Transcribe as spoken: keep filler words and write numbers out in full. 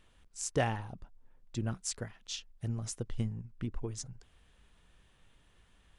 Stab. Do not scratch, unless the pin be poisoned.